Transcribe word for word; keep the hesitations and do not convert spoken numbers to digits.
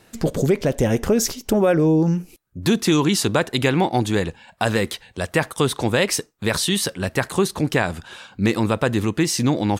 pour prouver que la Terre est creuse qui tombe à l'eau. Deux théories se battent également en duel, avec la Terre creuse convexe versus la Terre creuse concave. Mais on ne va pas développer, sinon on en